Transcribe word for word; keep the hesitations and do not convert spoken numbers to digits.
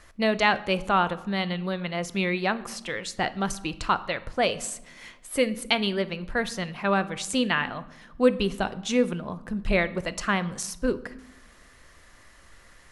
No doubt they thought of men and women as mere youngsters that must be taught their place, since any living person, however senile, would be thought juvenile compared with a timeless spook.